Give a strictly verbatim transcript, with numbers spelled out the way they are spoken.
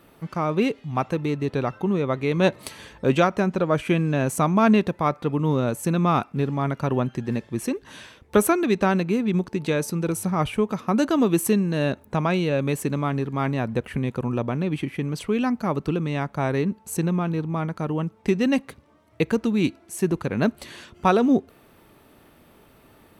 ලංකාවේ මතභේදයට ලක්වුණු ඒ වගේම ජාත්‍යන්තර වශයෙන් සම්මානයට පාත්‍ර වුණු සිනමා නිර්මාණකරුවන් තිදෙනෙක් විසින් ප්‍රසන්න විතානගේ විමුක්ති ජයසුන්දර සහ අශෝක හඳගම විසින් තමයි මේ සිනමා නිර්මාණය අධ්‍යක්ෂණය කරනු ලබන්නේ. විශේෂයෙන්ම ශ්‍රී ලංකාව තුළ මේ ආකාරයෙන් සිනමා නිර්මාණකරුවන් තිදෙනෙක් එකතු වී සිදු කරන පළමු